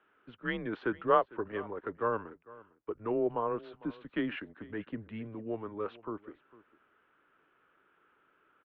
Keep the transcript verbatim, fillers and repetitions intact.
His greenness had dropped from him like a garment, but no amount of sophistication could make him deem the woman less perfect.